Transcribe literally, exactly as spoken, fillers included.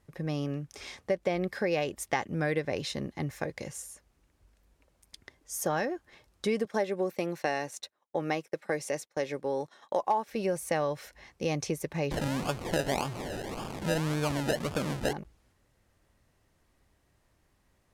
dopamine that then creates that motivation and focus. So do the pleasurable thing first, or make the process pleasurable, or offer yourself the anticipation of pleasure. Then you're going to get the thing done.